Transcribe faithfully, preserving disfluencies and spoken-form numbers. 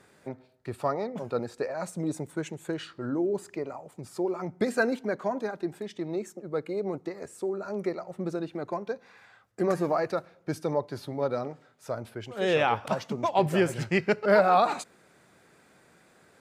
gefangen und dann ist der Erste mit diesem frischen Fisch losgelaufen, so lang, bis er nicht mehr konnte. Er hat den Fisch dem Nächsten übergeben und der ist so lang gelaufen, bis er nicht mehr konnte. Immer so weiter, bis der Moctezuma dann seinen frischen Fisch ja. hatte. Ein paar Stunden später. Obviously. Ja.